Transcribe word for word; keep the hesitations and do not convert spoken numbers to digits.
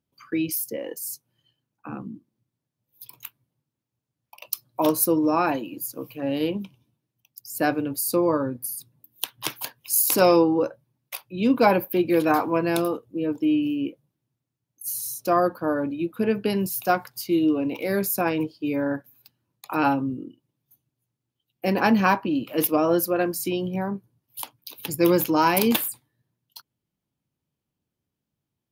Priestess. Um, also lies, okay? Seven of Swords. So you got to figure that one out. We have the Star card. You could have been stuck to an air sign here. Um, and unhappy as well as what I'm seeing here. Because there was lies.